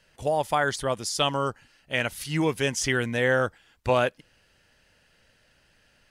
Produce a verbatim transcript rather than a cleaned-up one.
qualifiers throughout the summer and a few events here and there, but